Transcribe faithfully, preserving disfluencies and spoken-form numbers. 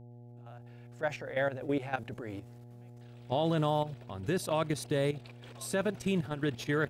uh, fresher air that we have to breathe. All in all, on this August day, seventeen hundred Cherokee